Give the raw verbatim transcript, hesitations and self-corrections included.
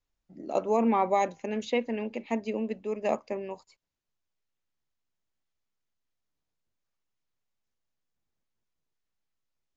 الادوار مع بعض، فانا مش شايفه ان ممكن حد يقوم بالدور ده اكتر من اختي.